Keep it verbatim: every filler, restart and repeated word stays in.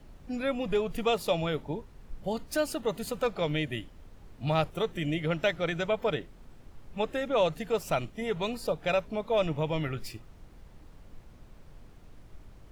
रे मु देउथिबा समय को पचास प्रतिशत कमे देई मात्र तीन घंटा करदेबा परे मते एबे अधिक शांति एवं सकारात्मक अनुभव मिलुछि।